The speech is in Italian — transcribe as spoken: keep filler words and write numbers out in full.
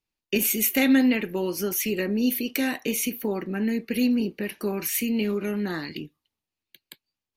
Il sistema nervoso si ramifica e si formano i primi percorsi neuronali.